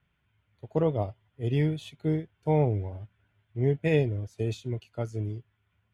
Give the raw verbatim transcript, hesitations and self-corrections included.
ところが、エリューシクトーンは、ムーペーの制止も聞かずに、